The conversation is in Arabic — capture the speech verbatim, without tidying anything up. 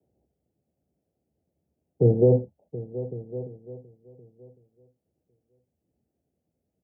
بالظبط بالظبط بالظبط بالظبط بالظبط بالظبط بالظبط.